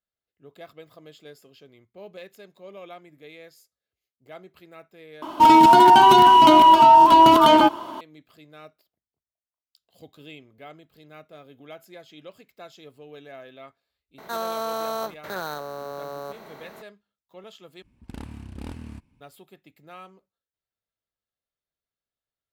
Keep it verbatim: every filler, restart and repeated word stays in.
לוקח בין חמש לעשר שנים. פה בעצם כל העולם מתגייס, גם מבחינת מבחינת חוקרים, גם מבחינת הרגולציה שהיא לא חיכתה שיבואו אליה, אלא היא התחילה לעבוד יד ביד, ובעצם כל השלבים נעשו כתקנם.